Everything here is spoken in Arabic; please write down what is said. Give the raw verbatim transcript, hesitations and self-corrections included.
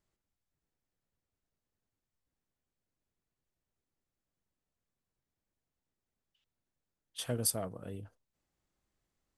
مش حاجة صعبة، ايوه.